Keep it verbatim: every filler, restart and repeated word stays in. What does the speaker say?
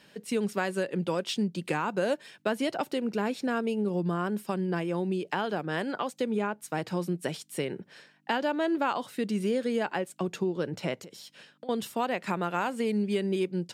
beziehungsweise im Deutschen Die Gabe, basiert auf dem gleichnamigen Roman von Naomi Alderman aus dem Jahr zweitausendsechzehn. Alderman war auch für die Serie als Autorin tätig. Und vor der Kamera sehen wir neben